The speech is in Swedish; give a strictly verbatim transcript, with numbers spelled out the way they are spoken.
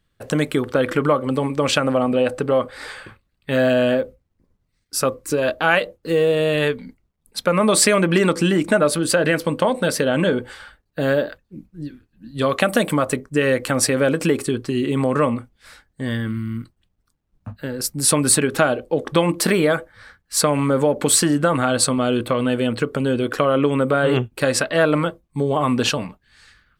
jättemycket ihop där i klubblag, men de, de känner varandra jättebra. Eh, så att, nej, eh, eh, spännande att se om det blir något liknande. Alltså, så här, rent spontant när jag ser det här nu, eh, jag kan tänka mig att det, det kan se väldigt likt ut i, imorgon. Eh, eh, som det ser ut här. Och de tre som var på sidan här som är uttagna i V M-truppen nu, det är Klara Loneberg, mm. Kajsa Elm, Moa Andersson.